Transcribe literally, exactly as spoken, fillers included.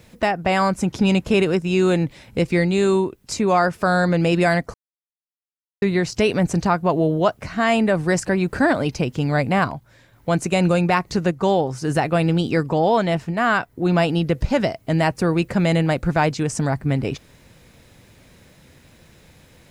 that balance and communicate it with you. And if you're new to our firm and maybe aren't through your statements and talk about, well, what kind of risk are you currently taking right now? Once again, going back to the goals, is that going to meet your goal? And if not, we might need to pivot. And that's where we come in and might provide you with some recommendations.